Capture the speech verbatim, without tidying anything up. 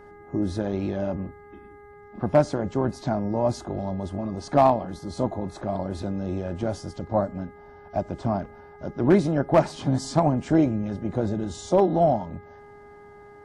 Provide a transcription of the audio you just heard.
who's a um, professor at Georgetown Law School and was one of the scholars, the so-called scholars in the uh, Justice Department at the time. Uh, the reason your question is so intriguing is because it is so long